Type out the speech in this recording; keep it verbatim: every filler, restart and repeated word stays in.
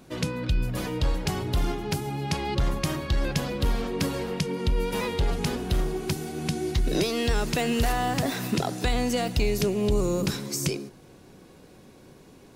Mimi napenda mapenzi ya kizungu.